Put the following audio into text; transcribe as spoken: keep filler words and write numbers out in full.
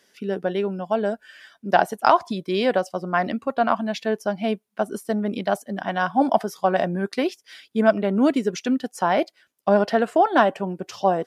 viele Überlegungen eine Rolle. Und da ist jetzt auch die Idee, das war so mein Input dann auch an der Stelle, zu sagen, hey, was ist denn, wenn ihr das in einer Homeoffice-Rolle ermöglicht, jemandem, der nur diese bestimmte Zeit eure Telefonleitungen betreut